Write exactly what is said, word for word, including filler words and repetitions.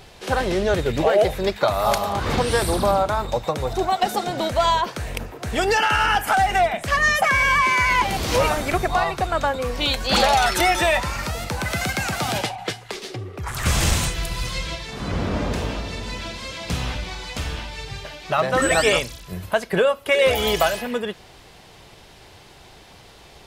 사랑 윤열이죠. 누가 어? 있겠습니까? 어. 현재 노바란 어떤 것이? 도망갈 수 없는 노바. 윤열아 살아야 돼. 살아야 돼. 와, 이렇게 빨리 어. 끝나다니. 지지. 자, 지지. 남자들의 네, 게임. 음. 사실 그렇게 이 많은 팬분들이